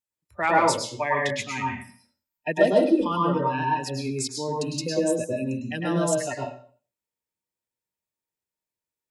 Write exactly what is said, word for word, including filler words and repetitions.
prowess required to triumph. I'd like, I'd like to ponder on that as we explore details that make the M L S Cup